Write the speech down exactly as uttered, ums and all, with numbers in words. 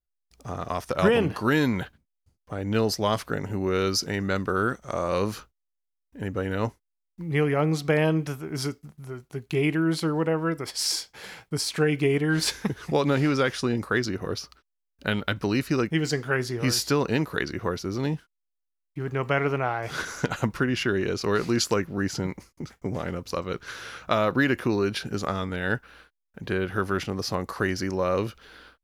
uh, off the Grin. album Grin by Nils Lofgren, who was a member of, anybody know? Neil Young's band, is it the, the Gators or whatever? The, the Stray Gators? Well, no, he was actually in Crazy Horse. And I believe he like... He was in Crazy Horse. He's still in Crazy Horse, isn't he? You would know better than I. I'm pretty sure he is, or at least like recent lineups of it. Uh, Rita Coolidge is on there. I did her version of the song Crazy Love.